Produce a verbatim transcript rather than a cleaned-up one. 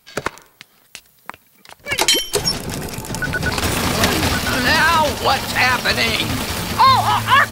Now what's happening? Oh, uh, uh.